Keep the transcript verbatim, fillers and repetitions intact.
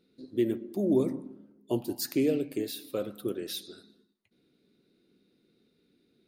binne poer om't it skearlik is foar it toerisme.